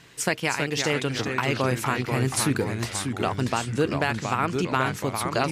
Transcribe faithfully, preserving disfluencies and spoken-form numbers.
Verkehr eingestellt und im Allgäu fahren keine Züge. Und auch in Baden-Württemberg warnt die Bahn vor Zugausfällen.